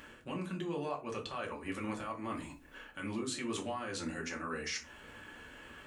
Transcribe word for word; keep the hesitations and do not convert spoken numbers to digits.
One can do a lot with a title, even without money, and Lucy was wise in her generation.